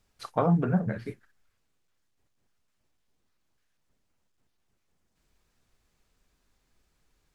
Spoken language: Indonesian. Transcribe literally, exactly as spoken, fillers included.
Sekolah bener nggak sih?